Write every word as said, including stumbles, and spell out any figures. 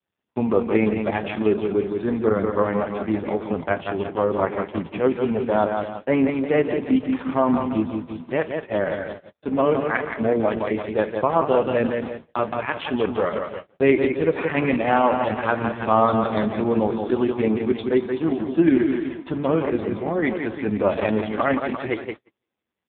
Pumbaa being bachelors with Simba and growing up to be an ultimate bachelor bro, like I keep joking about, they instead become his step-parent. Timon acts more like a stepfather than a bachelor bro. They, instead of hanging out and having fun and doing all silly things, which they still do, Timon is worried for Simba and is trying to take